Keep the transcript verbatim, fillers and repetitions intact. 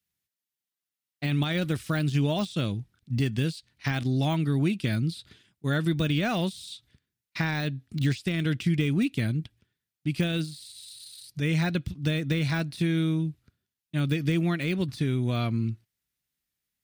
And my other friends who also did this had longer weekends where everybody else had your standard two-day weekend because they had to, they, they had to, you know, they, they weren't able to, um,